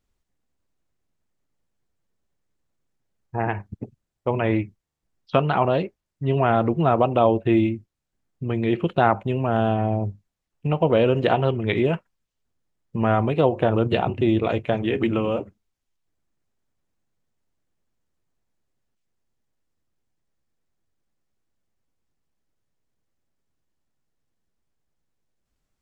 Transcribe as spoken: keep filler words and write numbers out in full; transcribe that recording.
À, câu này xoắn não đấy. Nhưng mà đúng là ban đầu thì mình nghĩ phức tạp, nhưng mà nó có vẻ đơn giản hơn mình nghĩ á. Mà mấy câu càng đơn giản thì lại càng dễ bị lừa.